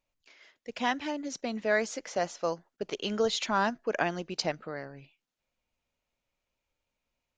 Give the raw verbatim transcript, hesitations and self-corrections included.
The campaign has been very successful, but the English triumph would only be temporary.